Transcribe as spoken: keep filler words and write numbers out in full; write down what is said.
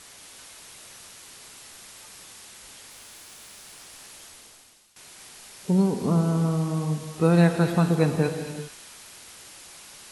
Bunu, eee, böyle yaklaşmak çok enter